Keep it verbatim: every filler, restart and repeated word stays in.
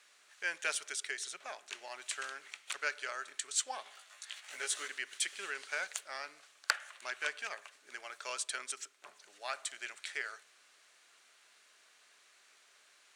And that's what this case is about. They want to turn our backyard into a swamp. And that's going to be a particular impact on my backyard. And they want to cause tons of, th- they want to, they don't care.